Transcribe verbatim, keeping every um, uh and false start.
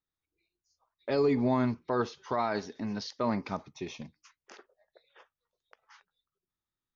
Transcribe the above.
Ellie won first prize in the spelling competition.